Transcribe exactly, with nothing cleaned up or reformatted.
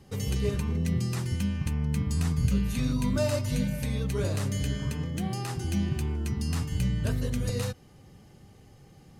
But you make it feel brand new. Nothing really